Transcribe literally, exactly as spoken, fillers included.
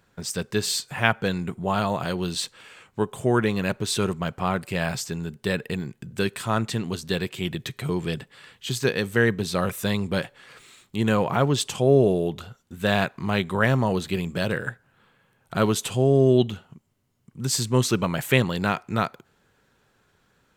It's that this happened while I was recording an episode of my podcast, and the de- and the content was dedicated to COVID. It's just a, a very bizarre thing, but you know, I was told that my grandma was getting better. I was told, this is mostly by my family, not not